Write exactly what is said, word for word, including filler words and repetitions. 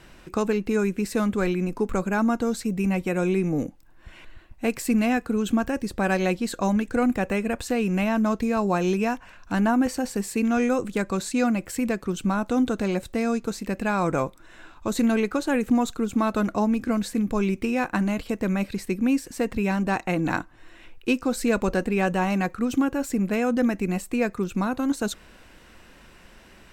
Δελτίο ειδήσεων του ελληνικού προγράμματος η Ντίνα Γερολίμου. Έξι νέα κρούσματα της παραλλαγής Όμικρον κατέγραψε η Νέα Νότια Ουαλία ανάμεσα σε σύνολο διακόσια εξήντα κρουσμάτων το τελευταίο εικοσιτετράωρο. Ο συνολικός αριθμός κρουσμάτων Όμικρον στην πολιτεία ανέρχεται μέχρι στιγμής σε τριάντα ένα. είκοσι από τα τριάντα ένα κρούσματα συνδέονται με την εστία κρουσμάτων στα